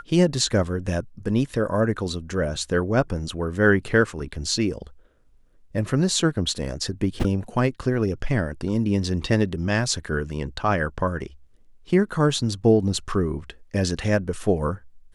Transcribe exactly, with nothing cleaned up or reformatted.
He had discovered that beneath their articles of dress their weapons were very carefully concealed, and from this circumstance it became quite clearly apparent the Indians intended to massacre the entire party. Here Carson's boldness proved, as it had before,